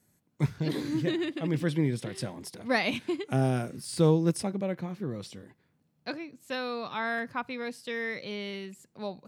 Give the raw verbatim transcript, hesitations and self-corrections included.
yeah. I mean, first we need to start selling stuff. Right. uh, so let's talk about our coffee roaster. Okay, so our coffee roaster is, well,